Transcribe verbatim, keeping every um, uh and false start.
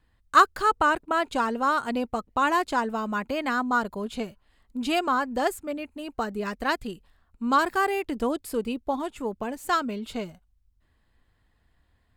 આખા પાર્કમાં ચાલવા અને પગપાળા ચાલવા માટેના માર્ગો છે, જેમાં દસ મિનિટની પદયાત્રાથી માર્ગારેટ ધોધ સુધી પહોંચવું પણ સામેલ છે.